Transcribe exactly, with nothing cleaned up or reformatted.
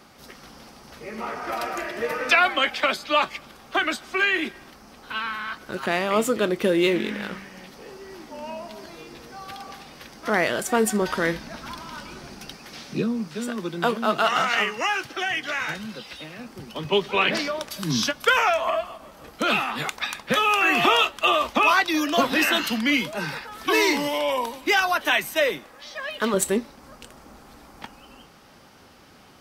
Damn my cursed luck! I must flee! Okay, I wasn't gonna kill you, you know. Alright, let's find some more crew. The old girl would enjoy. Oh, oh, oh, oh, oh. Well played, lad! On both flanks. Why do you not listen to me? Please, hear what I say. I'm listening.